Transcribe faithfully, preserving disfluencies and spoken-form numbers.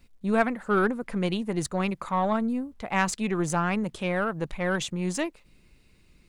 You haven't heard of a committee that is going to call on you to ask you to resign the care of the parish music?